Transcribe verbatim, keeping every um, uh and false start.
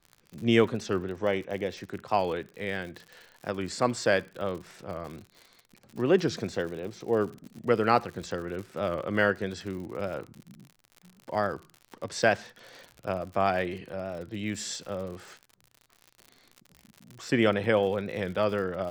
neoconservative right, I guess you could call it, and at least some set of um, religious conservatives, or whether or not they're conservative, uh, Americans who uh, are upset uh, by uh, the use of City on a Hill and, and other uh,